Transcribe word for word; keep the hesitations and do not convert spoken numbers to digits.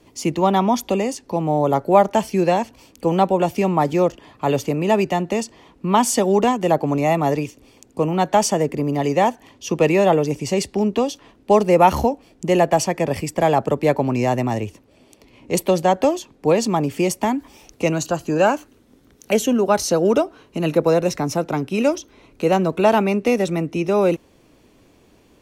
Sitúan a Móstoles como la cuarta ciudad con una población mayor a los cien mil habitantes más segura de la Comunidad de Madrid, con una tasa de criminalidad superior a los dieciséis puntos por debajo de la tasa que registra la propia Comunidad de Madrid. Estos datos, pues, manifiestan que nuestra ciudad es un lugar seguro en el que poder descansar tranquilos, quedando claramente desmentido el